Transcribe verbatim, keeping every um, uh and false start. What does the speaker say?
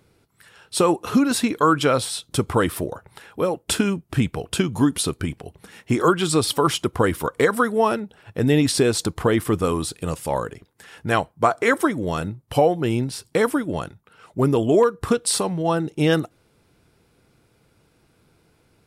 So who does he urge us to pray for? Well, two people, two groups of people. He urges us first to pray for everyone, and then he says to pray for those in authority. Now, by everyone, Paul means everyone. When the Lord puts someone in